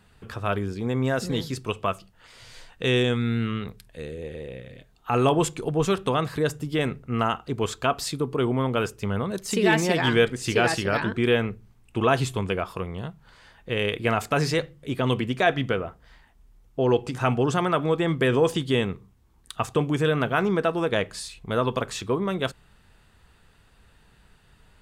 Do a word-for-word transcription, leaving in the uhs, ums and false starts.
καθαρίζεις. Είναι μια συνεχής ναι. προσπάθεια. Ε, ε, αλλά όπως, όπως ο Ερντογάν χρειάστηκε να υποσκάψει το προηγούμενο κατεστημένο, έτσι σιγά, και η νέα κυβέρνηση σιγά σιγά, σιγά του πήρε τουλάχιστον δέκα χρόνια ε, για να φτάσει σε ικανοποιητικά επίπεδα. Ολοκλη... Θα μπορούσαμε να πούμε ότι εμπεδώθηκε αυτό που ήθελε να κάνει μετά το δεκαέξι, μετά το πραξικόπημα και αυτό.